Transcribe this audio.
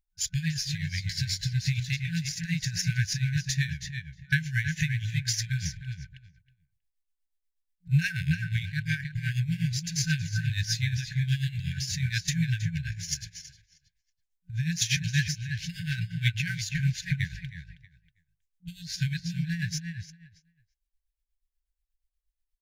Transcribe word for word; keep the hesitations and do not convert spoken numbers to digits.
Spice tubing system is heating and status of its O two. Everything looks good. Now we go back to our master server and issue the command hosting a to-do list. This should list the file we just configured. Also it's a list.